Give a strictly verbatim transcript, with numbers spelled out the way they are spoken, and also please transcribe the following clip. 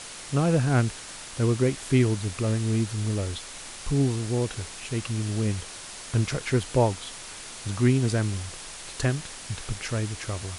On either hand there were great fields of glowing reeds and willows, pools of water shaking in the wind, and treacherous bogs, as green as emerald, to tempt and to betray the traveller.